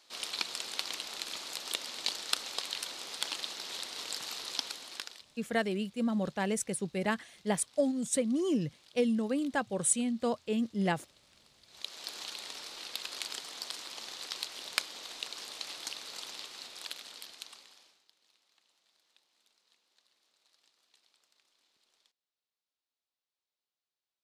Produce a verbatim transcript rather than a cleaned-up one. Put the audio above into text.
Cifra de víctimas mortales que supera las once mil, el noventa por ciento en la